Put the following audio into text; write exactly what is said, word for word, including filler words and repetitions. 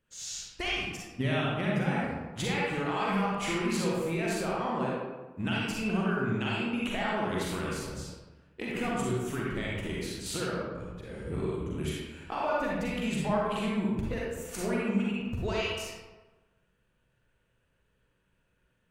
State! Yeah, yeah, exactly. Jack your IHOP Chorizo Fiesta Omelet, nineteen ninety calories, for instance. It comes with three pancakes and syrup, but uh, oh, delicious. How about the Dickey's Barbecue Pit three meat plate?